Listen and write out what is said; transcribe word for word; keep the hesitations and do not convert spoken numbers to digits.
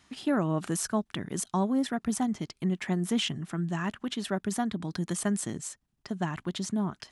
The hero of the sculptor is always represented in a transition from that which is representable to the senses to that which is not.